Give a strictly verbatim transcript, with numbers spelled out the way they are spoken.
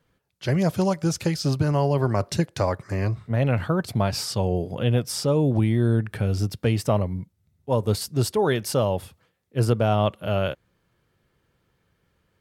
Jamie, I feel like this case has been all over my TikTok, man. Man, it hurts my soul. And it's so weird because it's based on a, well, the, the story itself is about uh,